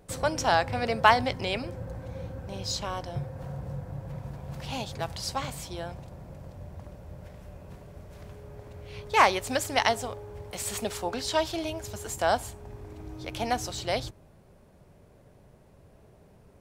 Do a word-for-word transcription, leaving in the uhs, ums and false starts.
Ist runter. Können wir den Ball mitnehmen? Nee, schade. Okay, ich glaube, das war's hier. Ja, jetzt müssen wir also... Ist das eine Vogelscheuche links? Was ist das? Ich erkenne das so schlecht.